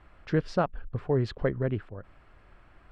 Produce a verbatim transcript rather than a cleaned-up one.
drifts up before he's quite ready for it.